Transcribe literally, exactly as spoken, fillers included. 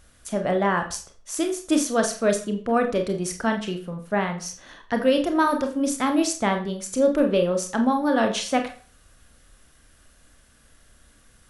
have elapsed since this was first imported to this country from France, a great amount of misunderstanding still prevails among a large section